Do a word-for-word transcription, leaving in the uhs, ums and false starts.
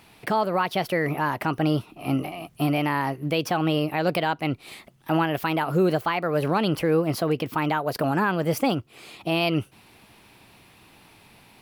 I call the Rochester uh, company, and and then uh, they tell me, I look it up, and I wanted to find out who the fiber was running through, and so we could find out what's going on with this thing. And